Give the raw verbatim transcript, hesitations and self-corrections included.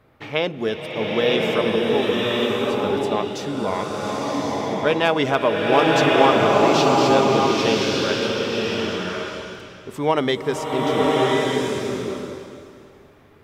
hand width away from the pulley so that it's not too long. Right now we have a one-to-one relationship with the change of direction. If we want to make this into